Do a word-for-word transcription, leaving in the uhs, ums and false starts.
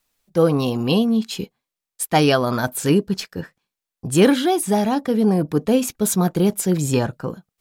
Тония Меничи стояла на цыпочках, держась за раковину и пытаясь посмотреться в зеркало.